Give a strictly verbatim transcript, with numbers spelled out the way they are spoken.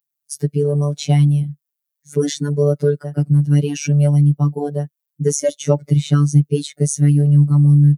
Вступило молчание. Слышно было только, как на дворе шумела непогода, да сверчок трещал за печкой свою неугомонную